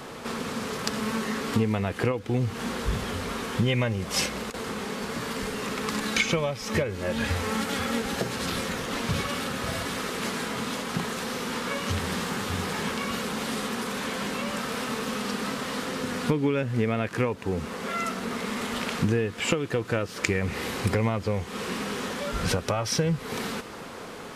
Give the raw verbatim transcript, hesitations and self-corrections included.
Nie ma nakropu, nie ma nic. Pszczoła z kelner. W ogóle nie ma nakropu. Gdy pszczoły kaukaskie gromadzą zapasy,